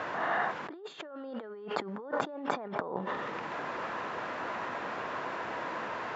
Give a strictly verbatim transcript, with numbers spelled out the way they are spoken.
Please show me the way to Bo Tien Temple.